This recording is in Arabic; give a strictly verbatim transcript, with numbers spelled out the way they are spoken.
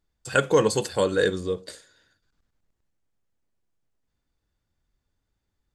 صاحبكم ولا سطح ولا ايه بالظبط؟